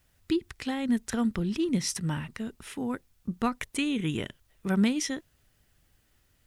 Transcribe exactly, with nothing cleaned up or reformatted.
piepkleine trampolines te maken voor bacteriën, waarmee ze